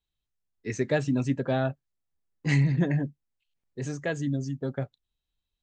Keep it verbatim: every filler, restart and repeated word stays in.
Ese casino sí toca. Esos casinos sí toca.